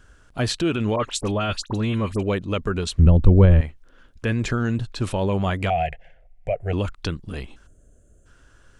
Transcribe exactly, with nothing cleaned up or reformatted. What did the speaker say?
I stood and watched the last gleam of the white leopardess melt away, then turned to follow my guide, but reluctantly.